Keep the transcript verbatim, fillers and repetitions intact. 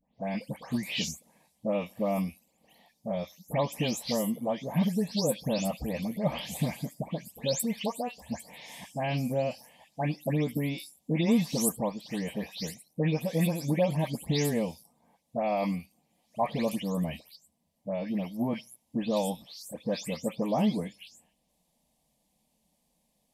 um, accretion of um, uh, cultures from, like, how did this word turn up here? My God, Turkish, what's that? And, uh, and, and it would be, it is the repository of history. In the, in the, we don't have material um, archaeological remains, uh, you know, wood, resolves, et cetera. But the language